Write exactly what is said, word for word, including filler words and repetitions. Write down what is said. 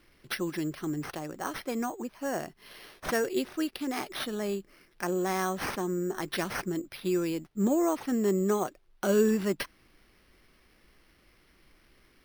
children come and stay with us, they're not with her. So if we can actually allow some adjustment period, more often than not, over time,